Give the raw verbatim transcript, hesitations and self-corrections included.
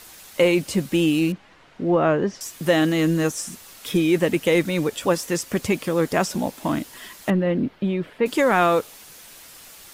A to B was then in this key that he gave me, which was this particular decimal point. And then you figure out